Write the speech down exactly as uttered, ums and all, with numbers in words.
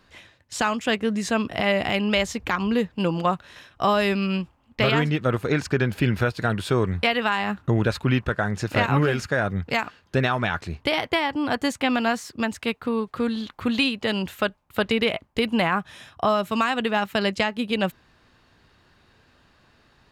soundtracket ligesom af, af en masse gamle numre. Og øhm, var, du jeg... egentlig, var du forelsket i den film første gang, du så den? Ja, det var jeg. Uh, der skulle lige et par gange til, for ja, okay. Nu elsker jeg den. Ja. Den er jo mærkelig. Det er, det er den, og det skal man også, man skal kunne, kunne, kunne lide den for, for det, det, det, den er. Og for mig var det i hvert fald, at jeg gik ind og